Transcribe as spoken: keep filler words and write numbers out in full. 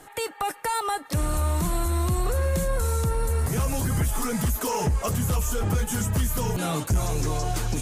Typa kama tu. Ja mogę być królem disco, a ty zawsze będziesz pistą. Na okrągło